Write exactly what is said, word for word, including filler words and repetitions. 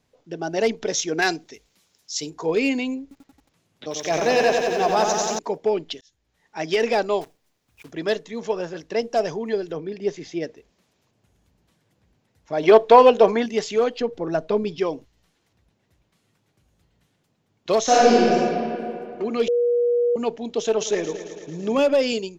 de manera impresionante. Cinco innings, dos carreras, una base, cinco ponches. Ayer ganó su primer triunfo desde el treinta de junio del dos mil diecisiete. Falló todo el dos mil dieciocho por la Tommy John. Dos salidas, uno punto cero cero, nueve innings,